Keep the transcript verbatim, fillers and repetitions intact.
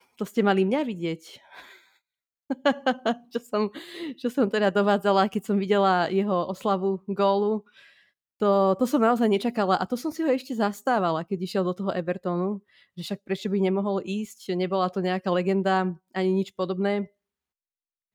To ste mali mňa vidieť. Čo som čo som teda dovádzala, keď som videla jeho oslavu gólu. To to som naozaj nečakala a to som si ho ešte zastávala, keď išiel do toho Evertonu, že však prečo by nemohol ísť, nebola to nejaká legenda ani nič podobné.